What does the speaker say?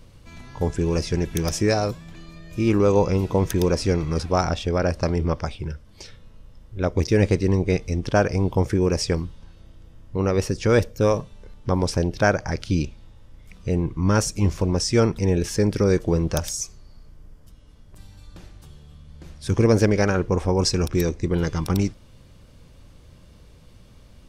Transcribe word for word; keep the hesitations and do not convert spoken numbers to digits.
configuración y privacidad, y luego en configuración nos va a llevar a esta misma página. La cuestión es que tienen que entrar en configuración. Una vez hecho esto, vamos a entrar aquí en más información en el centro de cuentas. Suscríbanse a mi canal, por favor, se los pido, activen la campanita.